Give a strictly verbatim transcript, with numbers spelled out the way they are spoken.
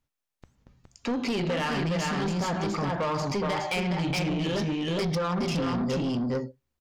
Tutti i brani sono stati composti da Andy Gill e John King.